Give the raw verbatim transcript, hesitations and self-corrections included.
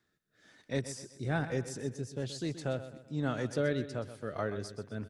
It's yeah, it's it's especially tough. You know, it's already tough for artists, but then